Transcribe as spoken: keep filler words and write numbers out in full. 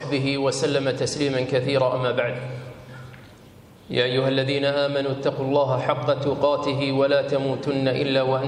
به وسلم تسليما كثيرا. أما بعد، يا أيها الذين آمنوا اتقوا الله حق تقاته ولا تموتن إلا وأنتم